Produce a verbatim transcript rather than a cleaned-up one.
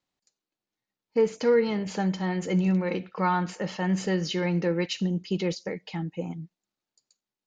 Historians sometimes enumerate Grant's offensives during the Richmond-Petersburg Campaign.